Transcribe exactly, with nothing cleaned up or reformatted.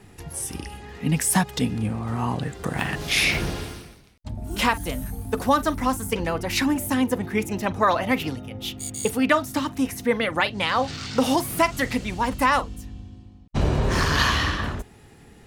Let's see. In accepting your olive branch. Captain, the quantum processing nodes are showing signs of increasing temporal energy leakage. If we don't stop the experiment right now, the whole sector could be wiped out.